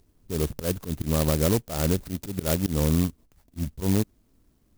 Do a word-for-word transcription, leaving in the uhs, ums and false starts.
Lo spread continuava a galoppare finché Draghi non